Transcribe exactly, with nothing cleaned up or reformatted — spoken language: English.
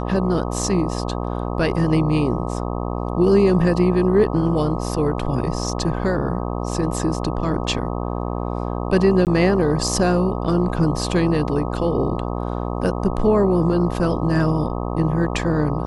had not ceased by any means. William had even written once or twice to her since his departure, but in a manner so unconstrainedly cold that the poor woman felt now, in her turn,